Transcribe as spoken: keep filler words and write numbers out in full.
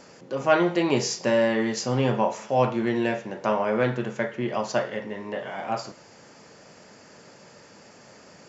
The funny thing is there is only about four durian left in the town. I went to the factory outside and then I asked